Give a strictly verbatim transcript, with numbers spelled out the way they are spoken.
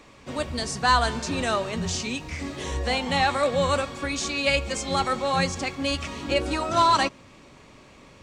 Witness Valentino in the Chic. They never would appreciate this lover boy's technique. If you want to